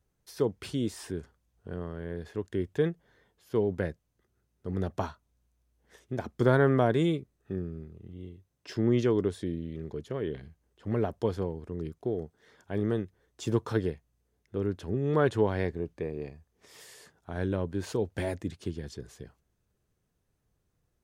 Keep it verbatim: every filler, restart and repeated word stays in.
so peace에 수록되어 있던 so bad, 너무 나빠. 나쁘다는 말이 음, 이 중의적으로 쓰이는 거죠. 예. 정말 나빠서 그런 거 있고, 아니면 지독하게 너를 정말 좋아해 그럴 때 예. I love you so bad 이렇게 얘기하지 않으세요?